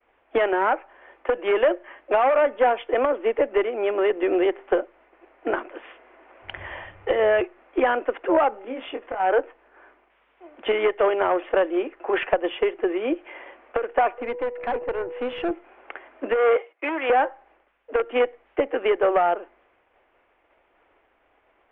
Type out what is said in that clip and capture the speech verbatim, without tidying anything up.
yanar te diyelim gavra jaşt emas zete derin yemle dümlet te namaz yani teftu abdi şiftaret që jetoj në Australi, kush ka dëshirë të vi, për këtë aktivitet ka të rëndësishëm, dhe yrja do t'jetë tetëdhjetë dollar